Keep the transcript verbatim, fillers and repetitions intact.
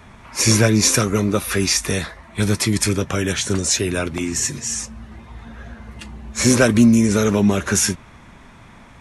Sizler Instagram'da, Face'te ya da Twitter'da paylaştığınız şeyler değilsiniz. Sizler bindiğiniz araba markası